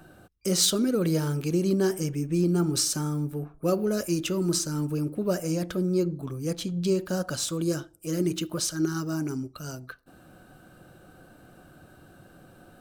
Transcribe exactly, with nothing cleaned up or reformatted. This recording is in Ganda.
Essomero lyange lirina ebibiina musanvu wabula eky'omusanvu enkuba eyatonnya eggulo yakiggyeeko akasolya era ne kikosa n'abaana mukaaga.